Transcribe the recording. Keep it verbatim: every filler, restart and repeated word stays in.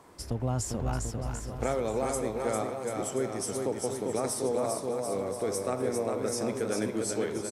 sto glasova. Pravila vlasnika usvojiti sa sto posto glasova, to je stavljeno da se nikada ne bi usvojilo.